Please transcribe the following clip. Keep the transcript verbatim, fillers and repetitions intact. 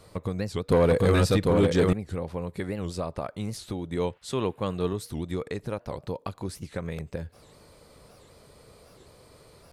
Un condensatore è una tipologia di microfono che viene usata in studio solo quando lo studio è trattato acusticamente.